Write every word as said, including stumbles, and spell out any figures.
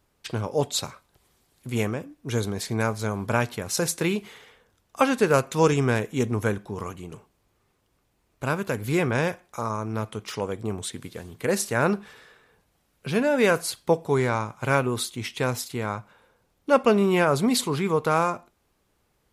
Otca. Vieme, že sme si navzájom bratia a sestry a že teda tvoríme jednu veľkú rodinu. Práve tak vieme, a na to človek nemusí byť ani kresťan, že naviac pokoja, radosti, šťastia, naplnenia a zmyslu života